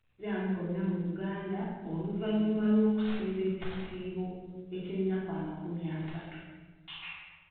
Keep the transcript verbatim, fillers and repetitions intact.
era nti wonna mu Uganda oluvannyuma lw'okusimba ekisiibo eky'ennaku amakumi asatu.